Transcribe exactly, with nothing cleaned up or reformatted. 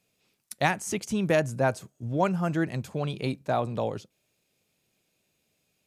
At sixteen beds, that's one hundred twenty-eight thousand dollars.